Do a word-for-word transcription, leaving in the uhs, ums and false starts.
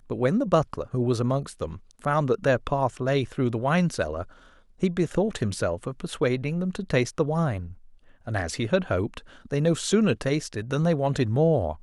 But when the butler, who was amongst them, found that their path lay through the wine-cellar, he bethought himself of persuading them to taste the wine. And as he had hoped, they no sooner tasted than they wanted more,